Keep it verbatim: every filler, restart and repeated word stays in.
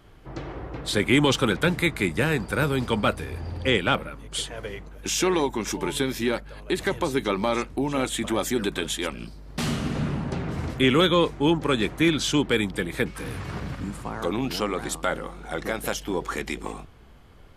Seguimos con el tanque que ya ha entrado en combate, el Abrams. Solo con su presencia es capaz de calmar una situación de tensión. Y luego un proyectil súper inteligente. Con un solo disparo alcanzas tu objetivo.